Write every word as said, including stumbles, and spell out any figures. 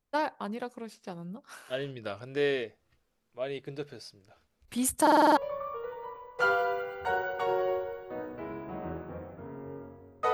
딸 아니라 그러시지 않았나? 아닙니다. 근데 많이 근접했습니다. 비슷한